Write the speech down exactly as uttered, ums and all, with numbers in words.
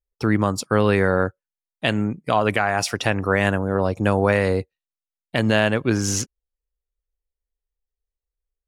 three months earlier, and oh, the guy asked for ten grand, and we were like, no way. And then it was